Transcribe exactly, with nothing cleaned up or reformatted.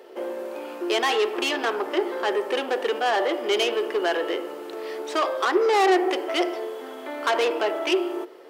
ஏன்னா எப்படியும் நமக்கு அது திரும்ப திரும்ப அது நினைவுக்கு வருது. ஸோ அந்நேரத்துக்கு அதை பற்றி